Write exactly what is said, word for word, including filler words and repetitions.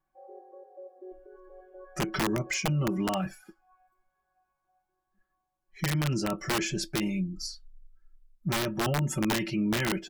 The corruption of life. Humans are precious beings. They are born for making merit